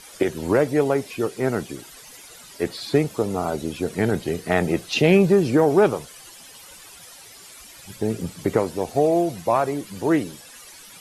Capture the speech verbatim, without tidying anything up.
It regulates your energy. It synchronizes your energy, and it changes your rhythm. Okay? Because the whole body breathes.